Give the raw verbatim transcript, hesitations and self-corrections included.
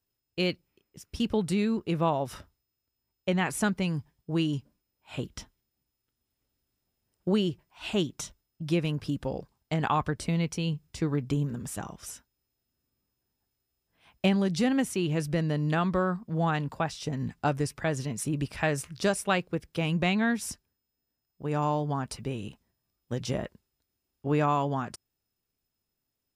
it people do evolve, and that's something we hate. We hate giving people an opportunity to redeem themselves. And legitimacy has been the number one question of this presidency, because just like with gangbangers, we all want to be legit. We all want